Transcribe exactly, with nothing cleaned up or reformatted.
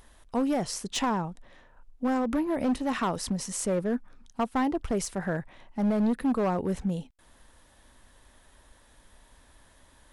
"Oh, yes, the child. Well, bring her into the house, Missus Savor. I'll find a place for her, and then you can go out with me."